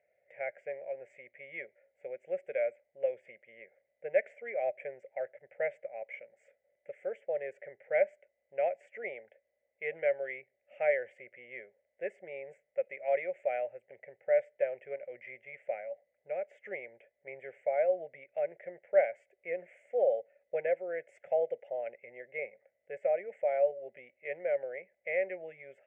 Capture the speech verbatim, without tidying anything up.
taxing on the C P U, so it's listed as low C P U. The next three options are compressed options. The first one is compressed, not streamed, in-memory, higher C P U. This means that the audio file has been compressed down to an O G G file. Not streamed means your file will be uncompressed in full whenever it's called upon in your game. This audio file will be in memory, and it will use